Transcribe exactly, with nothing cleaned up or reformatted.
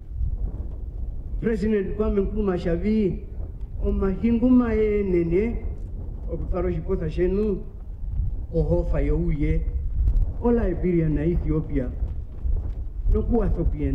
President Kwame Nkrumah Shavi omahinguma enene okutwaro chiposa chenu ohofa youye o Liberia na Ethiopia nokuwa Ethiopia